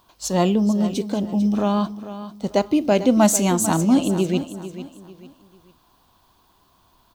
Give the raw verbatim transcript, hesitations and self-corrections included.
selalu mengerjakan umrah, tetapi pada masa yang sama individu